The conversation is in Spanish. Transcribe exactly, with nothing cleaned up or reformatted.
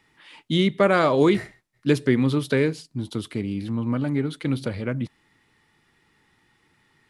Y para hoy les pedimos a ustedes, nuestros queridísimos malangueros, que nos trajeran